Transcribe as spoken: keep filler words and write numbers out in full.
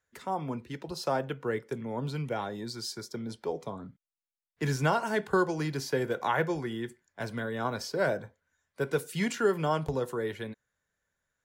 come when people decide to break the norms and values the system is built on. It is not hyperbole to say that I believe, as Mariana said, that the future of nonproliferation